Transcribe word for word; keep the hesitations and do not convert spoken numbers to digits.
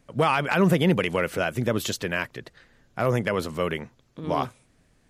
Well, I, I don't think anybody voted for that. I think that was just enacted. I don't think that was a voting mm. law.